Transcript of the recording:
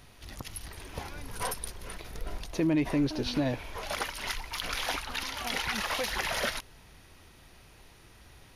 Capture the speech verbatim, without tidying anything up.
Too many things to sniff.